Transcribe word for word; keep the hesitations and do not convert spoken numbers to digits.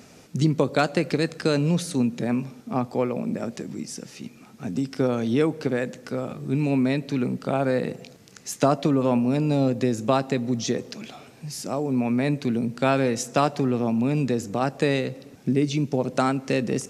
Din păcate, cred că nu suntem acolo unde ar trebui să fim. Adică eu cred că în momentul în care statul român dezbate bugetul sau în momentul în care statul român dezbate legi importante